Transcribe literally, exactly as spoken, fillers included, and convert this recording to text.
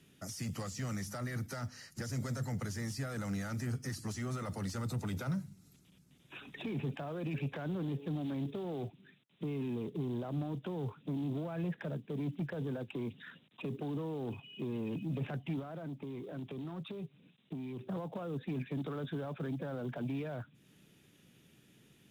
situación, esta alerta ya se encuentra con presencia de la unidad antiexplosivos de la Policía Metropolitana? Sí, se está verificando en este momento el, el, la moto en iguales características de la que se pudo eh, desactivar ante ante noche y está evacuado, sí, el centro de la ciudad frente a la alcaldía